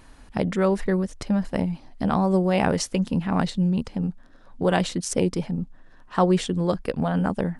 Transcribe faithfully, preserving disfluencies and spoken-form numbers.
I drove here with Timothy, and all the way I was thinking how I should meet him, what I should say to him, how we should look at one another.